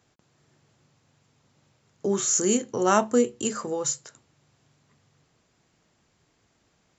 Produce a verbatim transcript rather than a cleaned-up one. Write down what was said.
усы лапы и хвост